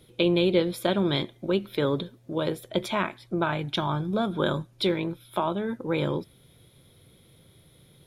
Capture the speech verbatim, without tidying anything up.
A native settlement, Wakefield, was attacked by John Lovewell during Father Rale's